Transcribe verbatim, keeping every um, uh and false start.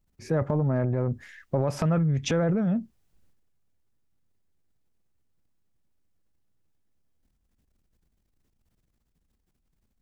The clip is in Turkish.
Neyse yapalım, ayarlayalım. Baba sana bir bütçe verdi mi?